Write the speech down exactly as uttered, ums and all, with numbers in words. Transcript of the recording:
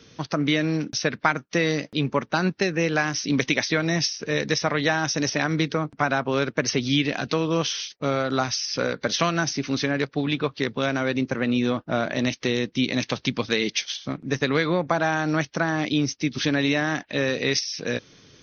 también ser parte importante de las investigaciones eh, desarrolladas en ese ámbito para poder perseguir a todas eh, las eh, personas y funcionarios públicos que puedan haber intervenido eh, en, este, en estos tipos de hechos, ¿no? Desde luego, para nuestra institucionalidad eh, es... Eh,